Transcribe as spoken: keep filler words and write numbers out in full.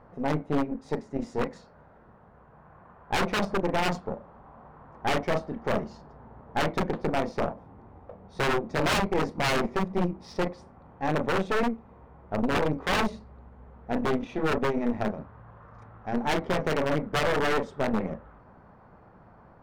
to nineteen sixty-six, I trusted the gospel. I trusted Christ. I took it to myself. So tonight is my fifty-sixth anniversary of knowing Christ and being sure of being in heaven. And I can't think of any better way of spending it.